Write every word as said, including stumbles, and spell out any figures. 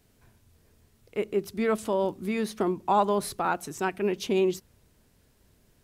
It, it's beautiful views from all those spots. It's not going to change.